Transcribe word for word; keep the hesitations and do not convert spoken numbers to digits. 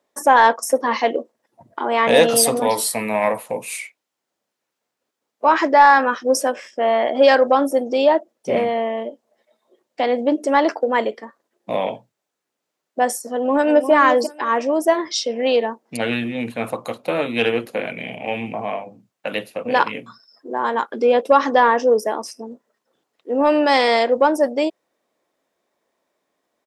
قصة قصتها حلو، أو ايه يعني لما قصتها ش... اصلا؟ أنا معرفهاش. واحدة محبوسة في، هي رابنزل ديت مم. آه، كانت بنت ملك وملكة. اه. بس فالمهم في عج... عجوزة شريرة. يمكن فكرتها جلبتها يعني أمها خالتها لا باين. لا لا، ديت واحدة عجوزة أصلا. المهم آه، رابنزل دي